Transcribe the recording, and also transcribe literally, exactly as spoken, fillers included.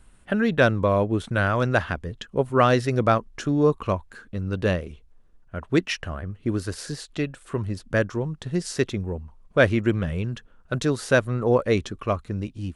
Henry Dunbar was now in the habit of rising about two o'clock in the day, at which time he was assisted from his bedroom to his sitting-room, where he remained until seven or eight o'clock in the evening.